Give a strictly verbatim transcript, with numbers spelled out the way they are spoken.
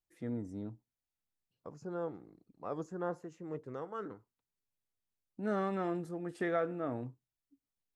filmezinho. Mas você não, mas você não assiste muito não, mano? Não, não, não sou muito chegado, não.